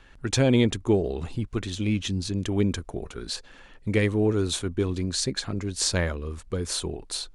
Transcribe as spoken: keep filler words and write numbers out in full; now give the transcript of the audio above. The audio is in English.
Returning into Gaul, he put his legions into winter quarters and gave orders for building six hundred sail of both sorts.